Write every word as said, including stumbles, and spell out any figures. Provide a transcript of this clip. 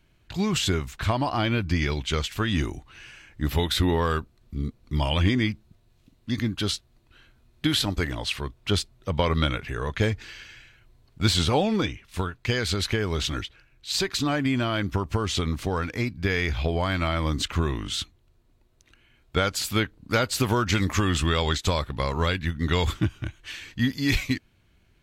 exclusive Kama'aina deal just for you. You folks who are Malahini, you can just do something else for just about a minute here, okay? This is only for K S S K listeners. six dollars and ninety-nine cents per person for an eight-day Hawaiian Islands cruise. That's the that's the Virgin cruise we always talk about, right? You can go, you, you